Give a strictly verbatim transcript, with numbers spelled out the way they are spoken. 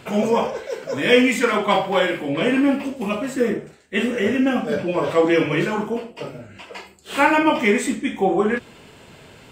Kongoa. Le ai se la kapu ai ko ngai me kupu na pese. Ele ele me kupu ngā kaure mai la ko. Kana mo ke resi piko wele.